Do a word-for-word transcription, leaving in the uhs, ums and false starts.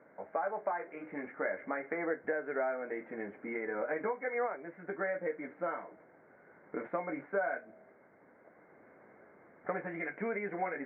five oh five eighteen inch crash. My favorite desert island eighteen inch B eight oh. And don't get me wrong, this is the grandpappy of sound. But if somebody said, somebody said you can have two of these or one of these,